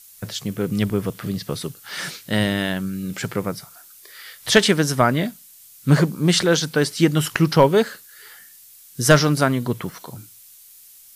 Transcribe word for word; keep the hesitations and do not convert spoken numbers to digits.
też nie były, nie były w odpowiedni sposób e, przeprowadzone. Trzecie wyzwanie, my, myślę, że to jest jedno z kluczowych, zarządzanie gotówką.